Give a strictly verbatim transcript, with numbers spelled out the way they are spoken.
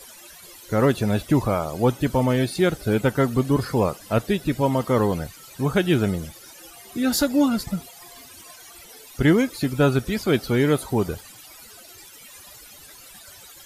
Короче, Настюха, вот типа мое сердце, это как бы дуршлаг, а ты типа макароны. Выходи за меня. Я согласна. Привык всегда записывать свои расходы.